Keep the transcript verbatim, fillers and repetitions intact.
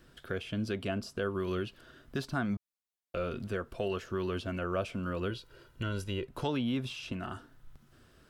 Christians against their rulers, this time uh, their Polish rulers and their Russian rulers, known as the Koliyivshchina.